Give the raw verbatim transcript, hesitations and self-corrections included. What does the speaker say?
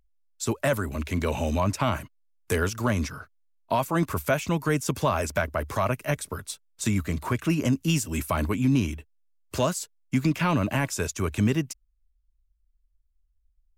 so everyone can go home on time. There's Grainger, offering professional-grade supplies backed by product experts so you can quickly and easily find what you need. Plus, you can count on access to a committed team.